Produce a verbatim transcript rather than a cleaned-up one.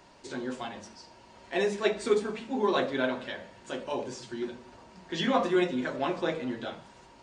based on your finances. And it's like, so it's for people who are like, dude, I don't care. It's like, oh, this is for you then. Because you don't have to do anything. You have one click and you're done.